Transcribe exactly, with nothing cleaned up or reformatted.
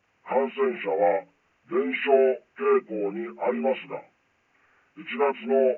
感染者は減少傾向にありますが、いちがつの